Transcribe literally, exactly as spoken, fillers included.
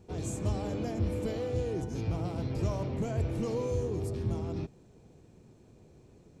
My smiling face, my proper clothes.